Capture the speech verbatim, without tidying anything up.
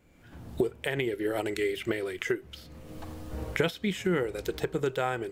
with any of your unengaged melee troops. Just be sure that the tip of the diamond